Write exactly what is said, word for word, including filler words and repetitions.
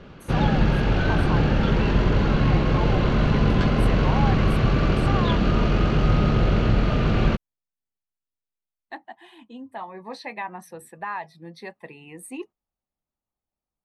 Então, eu vou chegar na sua cidade no dia treze.